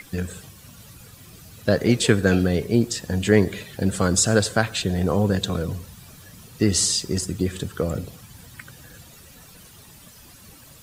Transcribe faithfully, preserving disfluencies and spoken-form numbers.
that each of them may eat and drink and find satisfaction in all their toil. This is the gift of God.